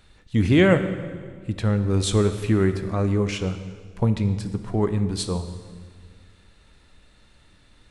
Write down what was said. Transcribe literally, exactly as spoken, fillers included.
You hear? He turned with a sort of fury to Alyosha, pointing to the poor imbecile.